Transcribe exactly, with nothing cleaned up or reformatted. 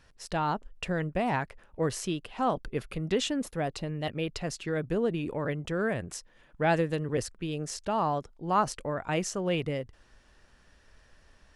Stop, turn back, or seek help if conditions threaten that may test your ability or endurance, rather than risk being stalled, lost, or isolated.